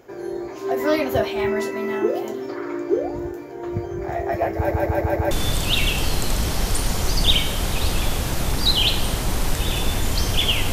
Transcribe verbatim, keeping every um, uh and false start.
I feel like you're gonna throw hammers at me now, kid. I, I, I, I, I, I, I.